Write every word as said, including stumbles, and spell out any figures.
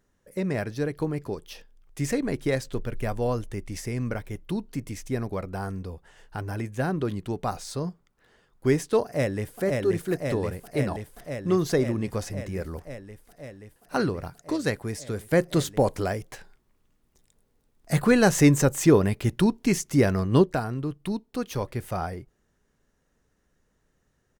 Emergere come coach. Ti sei mai chiesto perché a volte ti sembra che tutti ti stiano guardando, analizzando ogni tuo passo? Questo è l'effetto riflettore e no, non sei l'unico a sentirlo. Allora, cos'è questo effetto spotlight? È quella sensazione che tutti stiano notando tutto ciò che fai.